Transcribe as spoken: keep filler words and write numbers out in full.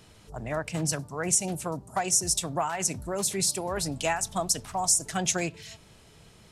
Americans are bracing for prices to rise at grocery stores and gas pumps across the country.